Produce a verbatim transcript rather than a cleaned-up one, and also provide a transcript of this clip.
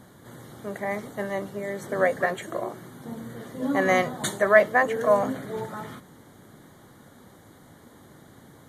Okay, and then here's the right ventricle. And then the right ventricle